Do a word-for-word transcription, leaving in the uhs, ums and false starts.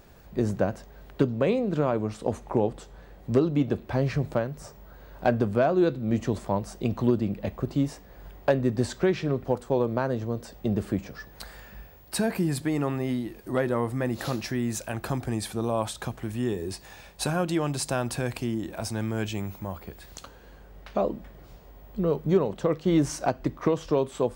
is that the main drivers of growth will be the pension funds and the value-added mutual funds, including equities, and the discretionary portfolio management in the future. Turkey has been on the radar of many countries and companies for the last couple of years. So how do you understand Turkey as an emerging market? Well, you know, you know, Turkey is at the crossroads of